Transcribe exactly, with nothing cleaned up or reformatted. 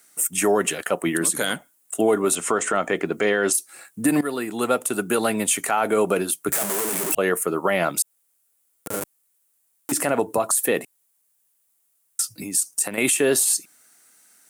Georgia a couple years okay. ago. Floyd was a first-round pick of the Bears. Didn't really live up to the billing in Chicago, but has become a really good player for the Rams. He's kind of a Bucs fit. He's tenacious.